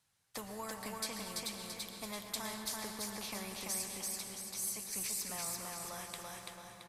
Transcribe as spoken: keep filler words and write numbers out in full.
The war continued, and at times the wind carried this sickly smell of blood.